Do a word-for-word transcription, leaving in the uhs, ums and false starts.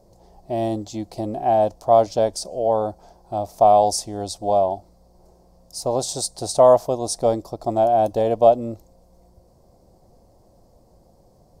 and you can add projects or uh, files here as well. So let's just, to start off with, let's go ahead and click on that Add Data button.